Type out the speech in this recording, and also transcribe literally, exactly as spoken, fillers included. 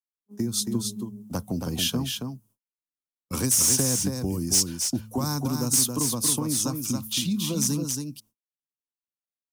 texto da compaixão. Recebe, pois, o quadro das provações aflitivas em que